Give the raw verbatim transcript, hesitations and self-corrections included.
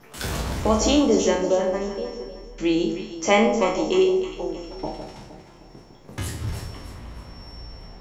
fourteenth December nineteen thirty-three, ten forty-eight.